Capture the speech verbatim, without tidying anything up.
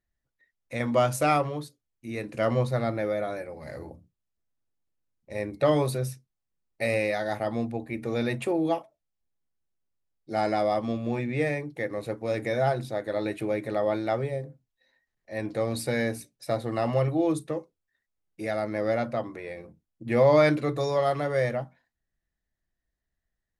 Envasamos y entramos a la nevera de nuevo. Entonces, eh, agarramos un poquito de lechuga, la lavamos muy bien, que no se puede quedar, o sea que la lechuga hay que lavarla bien. Entonces, sazonamos al gusto y a la nevera también. Yo entro todo a la nevera